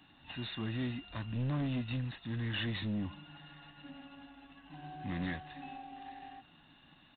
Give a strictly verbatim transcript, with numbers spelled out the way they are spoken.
со своей одной единственной жизнью. Но нет.